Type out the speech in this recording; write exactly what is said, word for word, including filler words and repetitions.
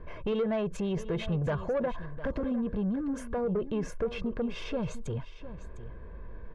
или найти источник дохода, который непременно стал бы источником счастья.